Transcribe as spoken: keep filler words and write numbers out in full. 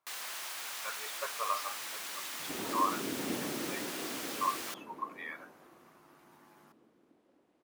Per rispetto alla santità di nostro Signore, egli fece di solito il suo corriere.